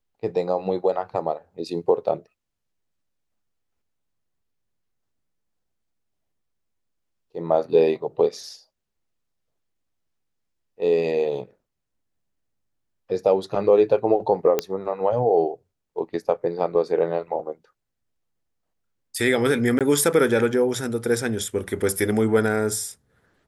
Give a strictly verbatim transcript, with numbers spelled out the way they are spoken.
que tenga muy buena cámara, es importante. ¿Qué más le digo? Pues eh, está buscando ahorita como comprarse uno nuevo o, o qué está pensando hacer en el momento. Sí, digamos, el mío me gusta, pero ya lo llevo usando tres años porque pues tiene muy buenas,